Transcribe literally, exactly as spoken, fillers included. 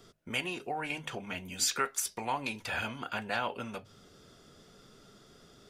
Many Oriental manuscripts belonging to him are now in the